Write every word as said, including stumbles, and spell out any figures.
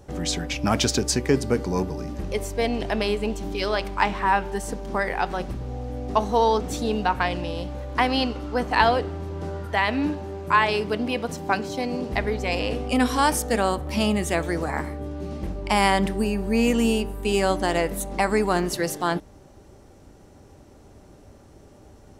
research, not just at SickKids, but globally. It's been amazing to feel like I have the support of like a whole team behind me. I mean, without them, I wouldn't be able to function every day. In a hospital, pain is everywhere. And we really feel that it's everyone's responsibility.